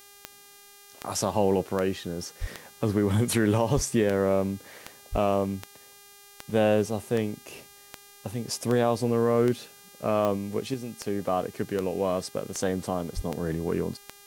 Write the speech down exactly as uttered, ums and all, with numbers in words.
as a whole operation as as we went through last year. Um, um, there's I think I think it's three hours on the road, um, which isn't too bad. It could be a lot worse, but at the same time, it's not really what you want.